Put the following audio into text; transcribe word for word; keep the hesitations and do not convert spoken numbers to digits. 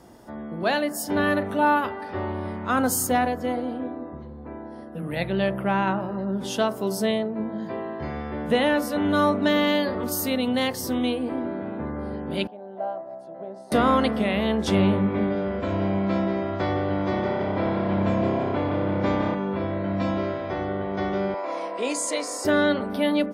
Well, it's nine o'clock on a Saturday. The regular crowd shuffles in. There's an old man sitting next to me, making love to his tonic and gin. He says, son, can you